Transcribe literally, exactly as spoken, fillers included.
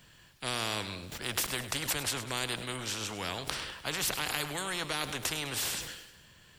Um, it's their defensive-minded moves as well. I just I, I worry about the team's